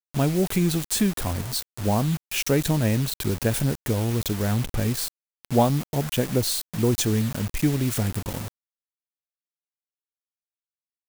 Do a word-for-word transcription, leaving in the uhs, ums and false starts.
My walking is of two kinds. One, straight on end to a definite goal at a round pace. One, objectless, loitering, and purely vagabond.